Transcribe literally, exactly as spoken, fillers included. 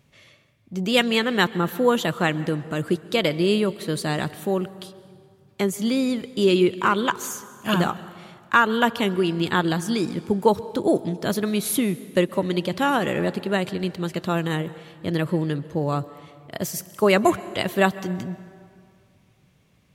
Det är det jag menar med att man får så här skärmdumpar skickade. Det är ju också så här att folk, ens liv är ju allas ja. idag. Alla kan gå in i allas liv på gott och ont. Alltså de är ju superkommunikatörer och jag tycker verkligen inte man ska ta den här generationen på, alltså skoja bort det, för att